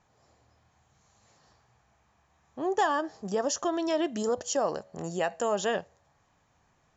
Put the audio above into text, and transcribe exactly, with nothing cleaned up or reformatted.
да девушка у меня любила пчелы я тоже